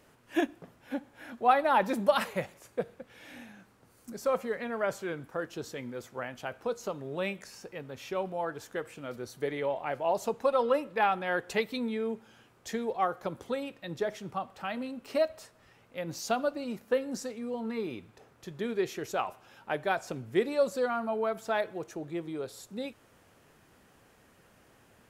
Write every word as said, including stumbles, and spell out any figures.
Why not? Just buy it. So if you're interested in purchasing this wrench, I put some links in the show more description of this video. I've also put a link down there taking you to our complete injection pump timing kit and some of the things that you will need to do this yourself. I've got some videos there on my website which will give you a sneak